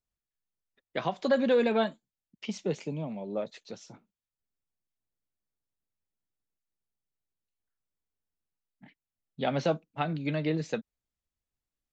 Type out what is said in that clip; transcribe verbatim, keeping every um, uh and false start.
Ya haftada bir öyle ben pis besleniyorum vallahi açıkçası. Ya mesela hangi güne gelirse